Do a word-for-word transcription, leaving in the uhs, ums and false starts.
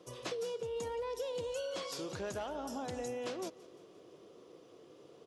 ಸುಖದ ಮಳೆ